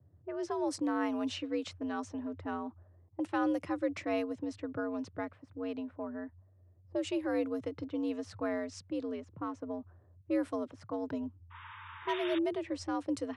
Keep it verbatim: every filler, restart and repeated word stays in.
It was almost nine when she reached the Nelson Hotel and found the covered tray with Mister Berwin's breakfast waiting for her, so she hurried with it to Geneva Square as speedily as possible, fearful of a scolding. Having admitted herself into the